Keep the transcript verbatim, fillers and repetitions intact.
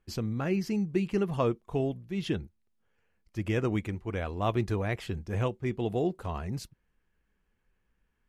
this amazing beacon of hope called Vision. Together we can put our love into action to help people of all kinds